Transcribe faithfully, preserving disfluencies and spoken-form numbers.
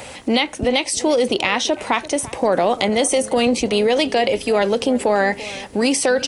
Next, the next tool is the ASHA Practice Portal, and this is going to be really good if you are looking for research